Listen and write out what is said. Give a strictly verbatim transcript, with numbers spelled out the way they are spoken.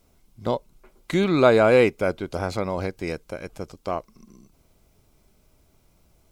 No kyllä ja ei, täytyy tähän sanoa heti, että, että tota,